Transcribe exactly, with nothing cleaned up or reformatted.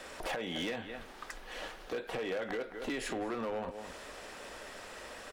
teie. Det teier godt i solen nå.